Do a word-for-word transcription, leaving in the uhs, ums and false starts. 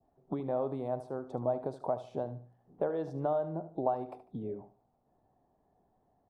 We know the answer to Micah's question, there is none like you.